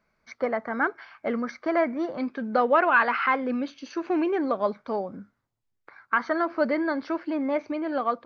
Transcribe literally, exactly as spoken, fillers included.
مشكلة. تمام. المشكلة دي انتوا تدوروا على حل، مش تشوفوا مين اللي غلطان، عشان لو فضلنا نشوف للناس مين اللي غلطان